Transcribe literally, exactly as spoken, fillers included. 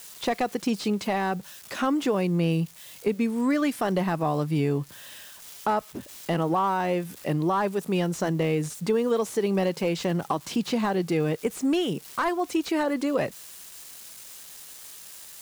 check out the teaching tab. Come join me. It'd be really fun to have all of you up and alive and live with me on Sundays, doing a little sitting meditation. I'll teach you how to do it. It's me. I will teach you how to do it.